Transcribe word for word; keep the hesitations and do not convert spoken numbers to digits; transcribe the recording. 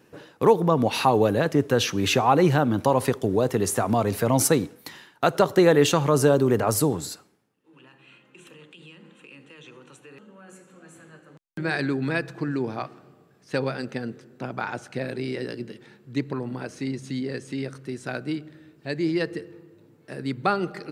رغم محاولات التشويش عليها من طرف قوات الاستعمار الفرنسي. التغطية لشهرزاد ولد عزوز. المعلومات كلها سواء كانت طابع عسكري دبلوماسي سياسي اقتصادي، هذه هي هذه بنك